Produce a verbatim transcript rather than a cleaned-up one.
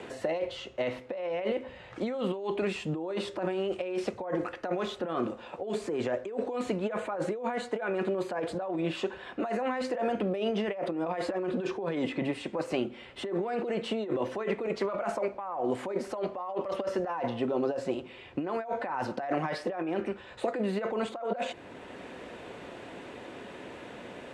sete F P L e os outros dois também é esse código que está mostrando. Ou seja, eu conseguia fazer o rastreamento no site da Wish, mas é um rastreamento bem direto, não é o rastreamento dos Correios, que diz tipo assim, chegou em Curitiba, foi de Curitiba para São Paulo, foi de São Paulo para sua cidade, digamos assim. Não é o caso, tá? Era um rastreamento, só que dizia quando saiu da